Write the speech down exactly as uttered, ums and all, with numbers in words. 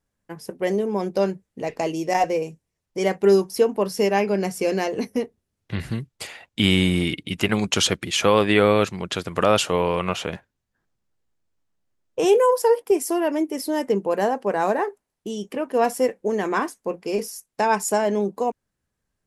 Nos sorprende un montón la calidad de, de la producción por ser algo nacional. Ujú. Y, y tiene muchos episodios, muchas temporadas o no sé. Eh, no, sabes que solamente es una temporada por ahora y creo que va a ser una más porque es- está basada en un cómic.